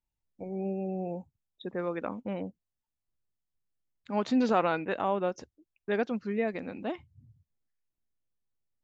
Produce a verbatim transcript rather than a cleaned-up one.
오, 진짜 대박이다. 어, 어, 진짜 잘하는데? 아우, 나, 진- 내가 좀 불리하겠는데?